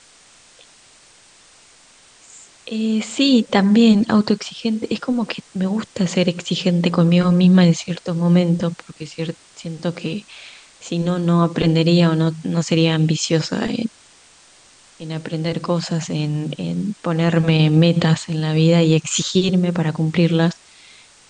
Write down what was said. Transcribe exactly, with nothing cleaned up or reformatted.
Eh, sí, también autoexigente. Es como que me gusta ser exigente conmigo misma en ciertos momentos, porque cier- siento que si no, no aprendería o no, no sería ambiciosa en, en aprender cosas, en, en ponerme metas en la vida y exigirme para cumplirlas.